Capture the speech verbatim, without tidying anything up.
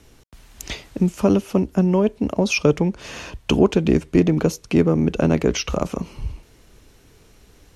Im Falle von erneuten Ausschreitungen droht der D F B dem Gastgeber mit einer Geldstrafe.